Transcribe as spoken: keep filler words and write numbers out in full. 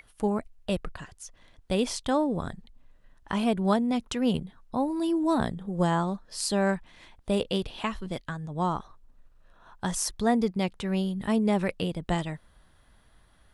four apricots. They stole one. I had one nectarine, only one. Well, sir, they ate half of it on the wall. A splendid nectarine. I never ate a better.